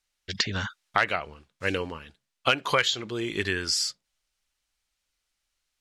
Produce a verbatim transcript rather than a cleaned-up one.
Argentina. I got one. I know mine. Unquestionably, it is